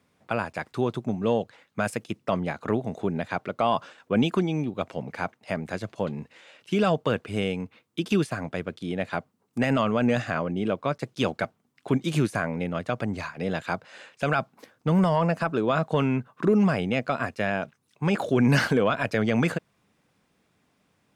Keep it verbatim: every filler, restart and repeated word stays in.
ประหลาดจากทั่วทุกมุมโลกมาสะกิดต่อมอยากรู้ของคุณนะครับแล้วก็วันนี้คุณยังอยู่กับผมครับแฮมทัชพลที่เราเปิดเพลงอีคิวซังไปเมื่อกี้นะครับแน่นอนว่าเนื้อหาวันนี้เราก็จะเกี่ยวกับคุณอีคิวซังในน้อยเจ้าปัญญานี่แหละครับสำหรับน้องๆนะครับหรือว่าคนรุ่นใหม่เนี่ยก็อาจจะไม่คุ้นนะหรือว่าอาจจะยังไม่เคย